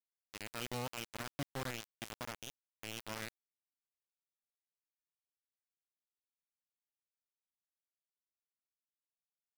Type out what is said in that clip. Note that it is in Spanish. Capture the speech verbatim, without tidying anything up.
algo, algo por el estilo para mí. Y no es